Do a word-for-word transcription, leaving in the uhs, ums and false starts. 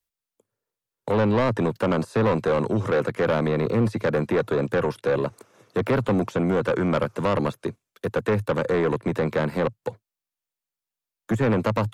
Olen laatinut tämän selonteon uhreilta keräämieni ensikäden tietojen perusteella, ja kertomuksen myötä ymmärrätte varmasti, että tehtävä ei ollut mitenkään helppo. Kyseinen tapahtuma